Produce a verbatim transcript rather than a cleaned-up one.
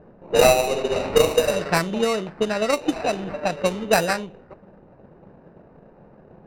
En cambio, el senador oficialista Tom Gallant